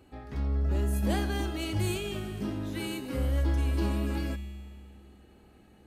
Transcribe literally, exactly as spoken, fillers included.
Bez tebe mi